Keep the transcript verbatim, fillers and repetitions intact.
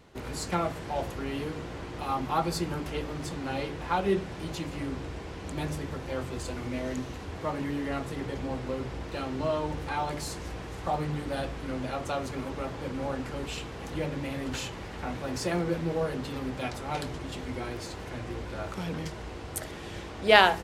This is kind of all three of you. Um, obviously, no Caitlin tonight. How did each of you mentally prepare for this? I know Maren probably knew you were going to have to take a bit more load down low. Alex probably knew that you know the outside was going to open up a bit more, and Coach, you had to manage kind of playing Sam a bit more and dealing with that. So how did each of you guys kind of deal with that? Go ahead, Maren. Yeah.